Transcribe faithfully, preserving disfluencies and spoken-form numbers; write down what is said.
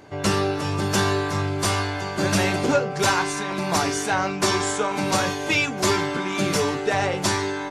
And they put glass in my sandals so my feet would bleed all day.